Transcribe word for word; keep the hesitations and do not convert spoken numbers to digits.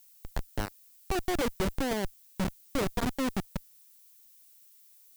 在这个时候